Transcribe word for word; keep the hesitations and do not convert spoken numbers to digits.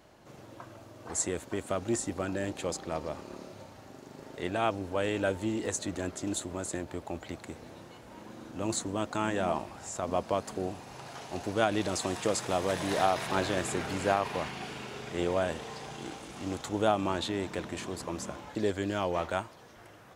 au C F P, Fabrice Yvandin Chos-Clava. Et là, vous voyez, la vie estudiantine, souvent, c'est un peu compliqué. Donc, souvent, quand y a, ça ne va pas trop, on pouvait aller dans son Chos-Clava et dire « Ah, frangin, c'est bizarre, quoi. » Et ouais, il nous trouvait à manger quelque chose comme ça. Il est venu à Ouaga.